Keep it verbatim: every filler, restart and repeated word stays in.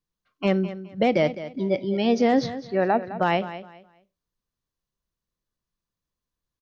embedded in the images you loved by